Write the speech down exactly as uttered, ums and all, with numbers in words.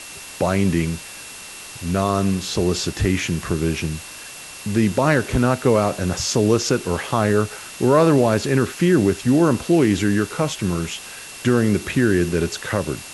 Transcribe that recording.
binding non-solicitation provision. The buyer cannot go out and solicit or hire or otherwise interfere with your employees or your customers during the period that it's covered.